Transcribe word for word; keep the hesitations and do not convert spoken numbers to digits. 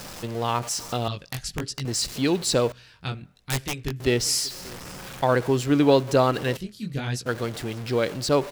lots of experts in this field. So um, I think that this article is really well done, and I think you guys are going to enjoy it. And so